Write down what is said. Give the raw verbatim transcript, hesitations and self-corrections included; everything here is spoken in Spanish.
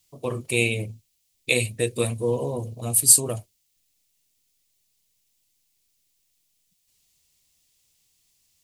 porque este, tengo una fisura.